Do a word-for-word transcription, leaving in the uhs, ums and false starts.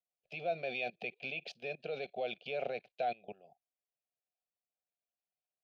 activan mediante clics dentro de cualquier rectángulo.